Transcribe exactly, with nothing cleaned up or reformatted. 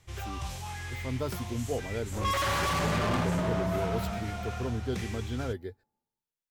È fantastico un po', magari non è quello che ho scritto, però mi piace immaginare che